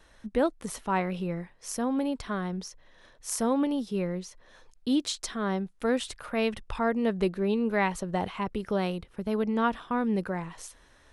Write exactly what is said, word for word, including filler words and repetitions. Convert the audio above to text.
built this fire here so many times, so many years, each time first craved pardon of the green grass of that happy glade, for they would not harm the grass.